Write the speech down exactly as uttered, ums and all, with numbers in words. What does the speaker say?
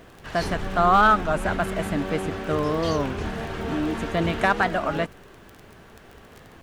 Kota Setong, gak usah pas S M P situ. Hmm, situ nikah pada oleh